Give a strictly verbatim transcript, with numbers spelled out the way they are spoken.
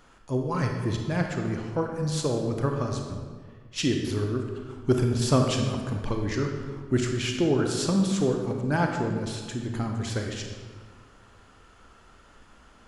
A wife is naturally heart and soul with her husband, she observed, with an assumption of composure, which restores some sort of naturalness to the conversation.